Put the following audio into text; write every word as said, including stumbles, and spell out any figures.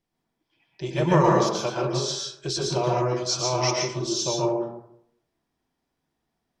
The emerald tablets is a direct massage to the soul.